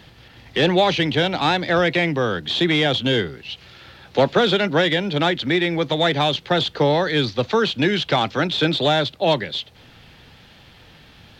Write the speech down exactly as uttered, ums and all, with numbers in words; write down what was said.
In Washington, I'm Eric Engberg, C B S News. For President Reagan, tonight's meeting with the White House press corps is the first news conference since last August.